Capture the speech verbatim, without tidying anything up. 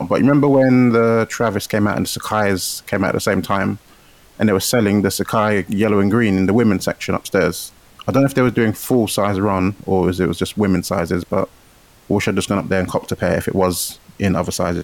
But remember when the Travis came out and the Sakai's came out at the same time, and they were selling the Sakai yellow and green in the women's section upstairs. I don't know if they were doing full size run or it was just women's sizes, but I wish I'd just gone up there and copped a pair if it was in other sizes.